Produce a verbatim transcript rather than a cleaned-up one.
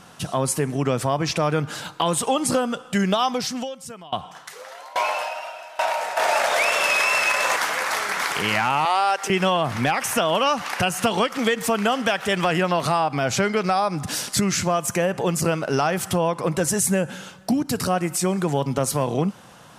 aus dem Rudolf-Habich-Stadion, aus unserem dynamischen Wohnzimmer. Ja, Tino, merkst du, oder? Das ist der Rückenwind von Nürnberg, den wir hier noch haben. Schönen guten Abend zu Schwarz-Gelb, unserem Live-Talk. Und das ist eine gute Tradition geworden, dass wir rund